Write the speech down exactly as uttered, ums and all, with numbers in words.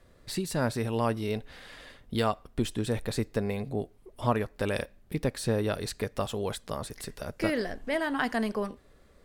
sisään siihen lajiin ja pystyisi ehkä sitten niin kuin harjoittelemaan itsekseen ja iskee taas uudestaan sit sitä. Että... Kyllä, meillä on aika niin kuin